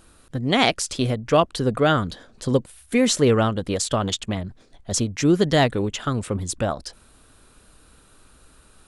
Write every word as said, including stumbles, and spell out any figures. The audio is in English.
But next he had dropped to the ground to look fiercely around at the astonished man as he drew the dagger which hung from his belt.